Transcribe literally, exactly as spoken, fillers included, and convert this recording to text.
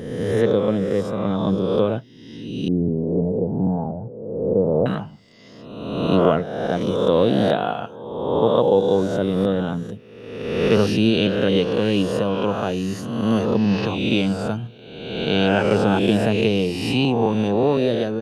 Igual, aquí estoy ya poco a poco voy saliendo adelante. Pero sí, el trayecto de irse a otro país no es como muchos piensan. Eh, las personas piensan que sí, me voy allá.